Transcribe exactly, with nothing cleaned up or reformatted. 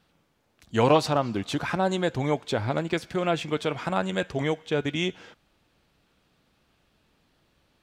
여러 사람들, 즉 하나님의 동역자, 하나님께서 표현하신 것처럼 하나님의 동역자들이